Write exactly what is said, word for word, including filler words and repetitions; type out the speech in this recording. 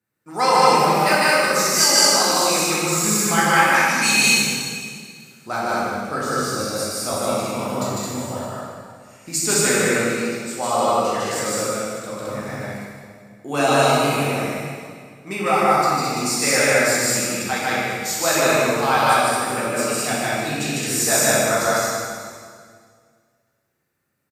Rome, never still policies would pursue my rapid speed. Loud, purses lips, felt eating on one too far. He stood there ready, swallowed, curious, so don't panic. Well, anyway, Mira continued to stare at his tight, sweating over the piles of windows he kept at each of his seven breaths.